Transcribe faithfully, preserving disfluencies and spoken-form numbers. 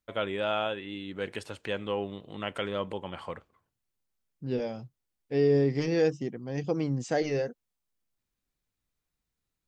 calidad y ver que estás pillando un- una calidad un poco mejor. Ya. Eh, ¿qué iba a decir? Me dijo mi insider